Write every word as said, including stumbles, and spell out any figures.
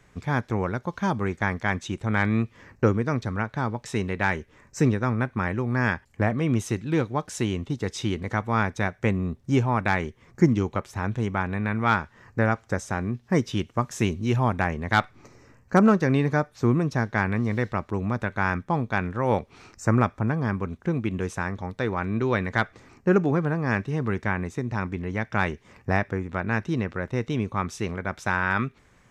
ค่าตรวจและก็ค่าบริการการฉีดเท่านั้นโดยไม่ต้องชำระค่าวัคซีนใดๆซึ่งจะต้องนัดหมายล่วงหน้าและไม่มีสิทธิ์เลือกวัคซีนที่จะฉีดนะครับว่าจะเป็นยี่ห้อใดขึ้นอยู่กับสถานพยาบาลนั้นๆว่าได้รับจัดสรรให้ฉีดวัคซีนยี่ห้อใดนะครับครับนอกจากนี้นะครับศูนย์บัญชาการนั้นยังได้ปรับปรุงมาตรการป้องกันโรคสำหรับพนักงานบนเครื่องบินโดยสารของไต้หวันด้วยนะครับโดยระบุให้พนักงานที่ให้บริการในเส้นทางบินระยะไกลและปฏิบัติหน้าที่ในประเทศที่มีความเสี่ยงระดับสาม